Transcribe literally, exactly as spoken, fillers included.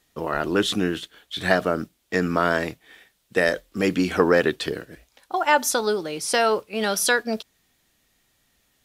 or our listeners should have in mind that may be hereditary? Oh, absolutely. So, you know, certain